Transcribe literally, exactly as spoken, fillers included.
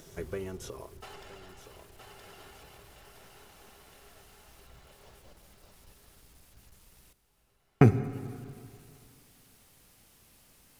my bandsaw.